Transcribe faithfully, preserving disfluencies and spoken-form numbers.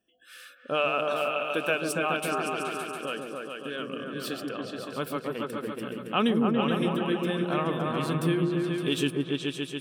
Uh, that that is not true. Like, like, yeah, it's just dumb. I fucking hate the Big Ten. I don't even want to hate the Big Ten. I don't have a reason to. It's just, it's just, it's just.